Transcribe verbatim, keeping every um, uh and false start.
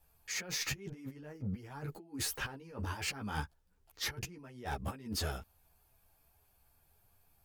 षष्ठी देवीलाई बिहारको स्थानीय भाषामा छठी मैया भनिन्छ।